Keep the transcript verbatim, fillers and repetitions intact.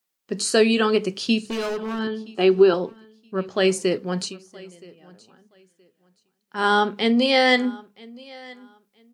But so you don't get to keep the old one, they will replace it once you send in the other one. Um, and then